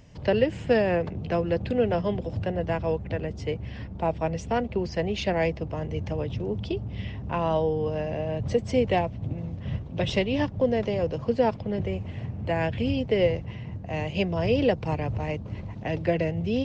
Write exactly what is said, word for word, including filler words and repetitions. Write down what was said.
مختلف دولتونو نه هم غوښتنه دغه وکړه چې په افغانستان کې اوسنی شرایط باندې توجه وکړي او چې د بشري حقوقو دی او د ښځو حقوقو دی د غي د حمایې لپاره باید ګړندی